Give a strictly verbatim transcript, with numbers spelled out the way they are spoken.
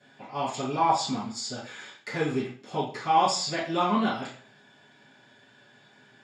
After last month's uh, COVID podcast, Svetlana